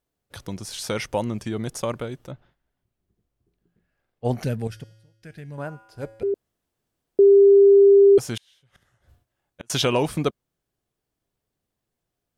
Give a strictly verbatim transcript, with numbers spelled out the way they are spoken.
Und es ist sehr spannend, hier mitzuarbeiten. Und äh, wo steht ihr im Moment? Es ist, es ist ein laufender